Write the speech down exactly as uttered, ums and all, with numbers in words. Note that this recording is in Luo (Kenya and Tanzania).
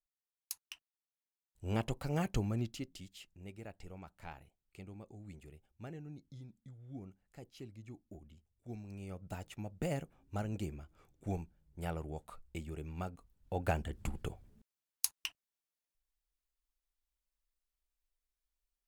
Ng'ato ka ng'ato manitie tich nigi ratiro makare kendo ma owinjore maneno ni in iwuon kaachiel gi jo odi kuom ng'iyo dhach maber mar ngima kuom nyalruok e yore mag oganda duto.